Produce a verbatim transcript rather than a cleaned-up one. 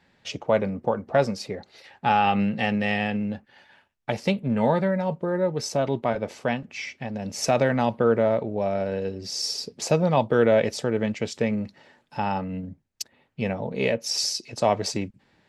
actually quite an important presence here. Um, and then I think northern Alberta was settled by the French, and then southern Alberta was southern Alberta. It's sort of interesting. Um, you know, it's it's obviously